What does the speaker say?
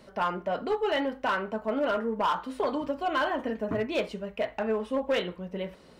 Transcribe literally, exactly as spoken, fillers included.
ottanta. Dopo gli anni ottanta, quando l'hanno rubato, sono dovuta tornare al trentatré dieci perché avevo solo quello come telefono.